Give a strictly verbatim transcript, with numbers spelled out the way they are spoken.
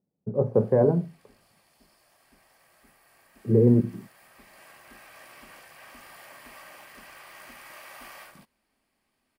اتأثر فعلا، لأن